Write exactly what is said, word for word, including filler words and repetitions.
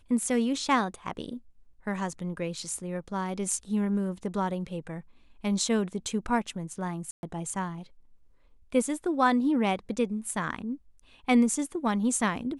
"And so you shall, Tabby," her husband graciously replied as he removed the blotting paper and showed the two parchments lying side by side. "This is the one he read but didn't sign, and this is the one he signed